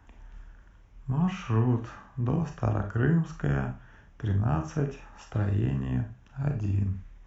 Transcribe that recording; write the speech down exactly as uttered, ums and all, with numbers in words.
маршрут до старокрымская тринадцать строение один